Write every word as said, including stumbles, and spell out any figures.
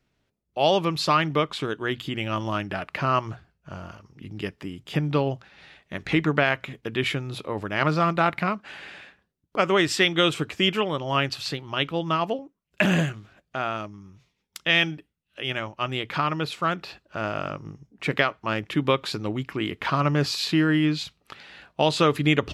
all of them signed books are at ray keating online dot com. Um, you can get the Kindle and paperback editions over at amazon dot com. By the way, the same goes for Cathedral, an Alliance of Saint Michael novel. um, and, you know, on the Economist front, um, check out my two books in the Weekly Economist series. Also, if you need a